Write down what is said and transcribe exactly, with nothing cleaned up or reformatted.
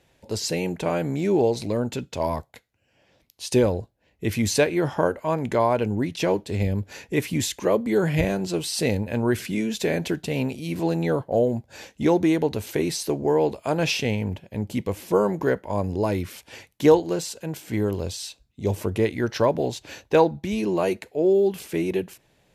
At the same time, mules learn to talk. Still, if you set your heart on God and reach out to Him, if you scrub your hands of sin and refuse to entertain evil in your home, you'll be able to face the world unashamed and keep a firm grip on life, guiltless and fearless. You'll forget your troubles. They'll be like old faded